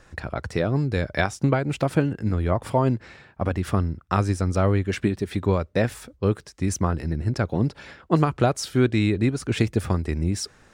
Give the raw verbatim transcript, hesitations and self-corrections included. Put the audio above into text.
Charakteren der ersten beiden Staffeln in New York freuen, aber die von Aziz Ansari gespielte Figur Dev rückt diesmal in den Hintergrund und macht Platz für die Liebesgeschichte von Denise